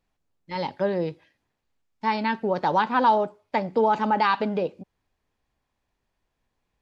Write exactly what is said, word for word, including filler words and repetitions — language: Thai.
นั่นแหละก็เลยใช่น่ากลัวแต่ว่าถ้าเราแต่งตัวธรรมดาเป็นเด็ก